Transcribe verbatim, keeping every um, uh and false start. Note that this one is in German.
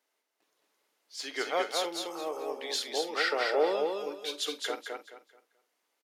Sie gehört zum Arrondissement Charolles und zum Kanton